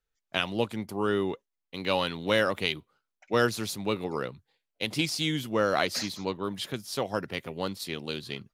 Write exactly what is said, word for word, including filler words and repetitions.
and I'm looking through and going, where, okay, where's there some wiggle room? And T C U's where I see some wiggle room just because it's so hard to pick a one seed losing.